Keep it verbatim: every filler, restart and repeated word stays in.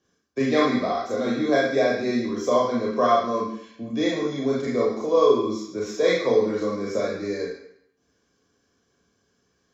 the Yomi box. I know you had the idea, you were solving the problem. Then when you went to go close the stakeholders on this idea,